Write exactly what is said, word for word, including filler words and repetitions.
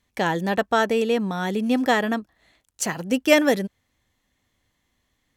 കാൽനടപ്പാതയിലെ മാലിന്യം കാരണം ഛർദ്ദിക്കാൻ വരുന്നു.